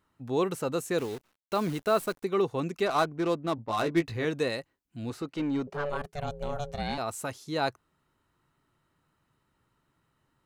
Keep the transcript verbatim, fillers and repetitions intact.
Board ಸದಸ್ಯರು ತಮ್ ಹಿತಾಸಕ್ತಿಗಳು ಹೊಂದ್ಕೆ ಆಗ್ದಿರೋದ್ನ ಬಾಯ್ಬಿಟ್ ಹೇಳ್ದೇ ಮುಸುಕಿನ್ ಯುದ್ಧ ಮಾಡ್ತಿರೋದ್ ನೋಡುದ್ರೆ ಅಸಹ್ಯ ಆಗ್ತಿದೆ.